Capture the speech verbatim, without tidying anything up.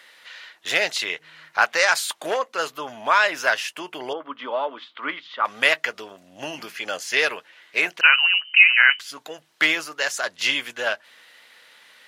Gente, até as contas do mais astuto lobo de Wall Street, a meca do mundo financeiro, entraram com o peso dessa dívida